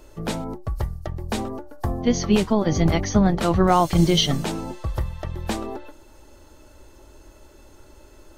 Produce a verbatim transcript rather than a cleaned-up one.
This vehicle is in excellent overall condition.